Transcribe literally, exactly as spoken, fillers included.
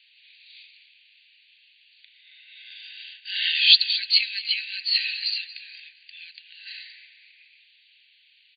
Что хотела делать, забыла, падла.